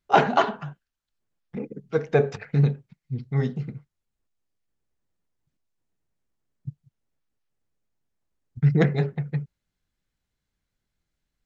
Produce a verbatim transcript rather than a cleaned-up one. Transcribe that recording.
Peut-être. Oui.